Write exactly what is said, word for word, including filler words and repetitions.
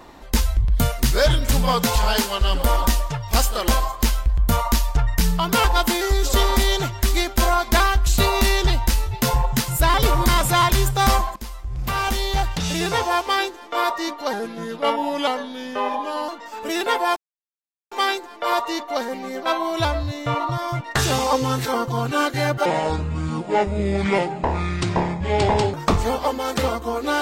Very mtuba ukichai mwanamba Hasta la Omega Vision Gi production Salina Salista Maria Never mind Ati kweni babula mina Never mind Ati kweni babula mina Show man shoko na geba babula mina Show man shoko na